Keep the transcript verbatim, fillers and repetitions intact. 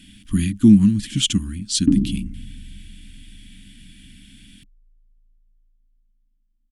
"Pray go on with your story," said the king.